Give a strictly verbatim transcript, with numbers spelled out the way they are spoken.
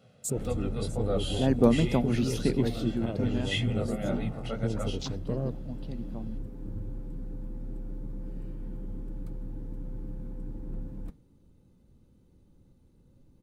L'album est enregistré au studio Toner en Californie.